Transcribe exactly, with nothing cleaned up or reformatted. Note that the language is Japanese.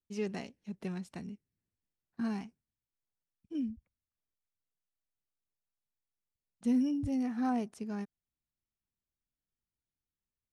にじゅう代やってましたね。はい。うん。全然、はい、違い